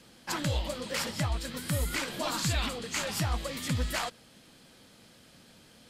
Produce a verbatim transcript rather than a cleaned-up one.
就我观众的闪耀，战斗所有变化，有的倔强会听不到。